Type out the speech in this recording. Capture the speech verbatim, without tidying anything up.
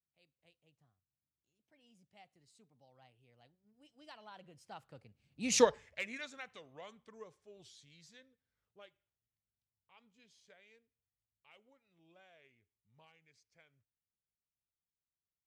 Hey, hey, hey, Tom. Pretty easy path to the Super Bowl right here. Like, we, we got a lot of good stuff cooking. You sure? And he doesn't have to run through a full season. Like, I'm just saying, I wouldn't lay minus ten